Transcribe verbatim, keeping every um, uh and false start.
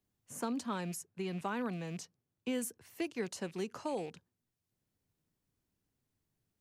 Sometimes the environment is figuratively cold.